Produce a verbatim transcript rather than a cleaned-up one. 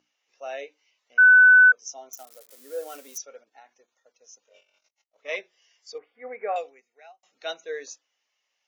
play and what the song sounds like, but you really want to be sort of an active participant. Okay? So here we go with Ralph Gunther's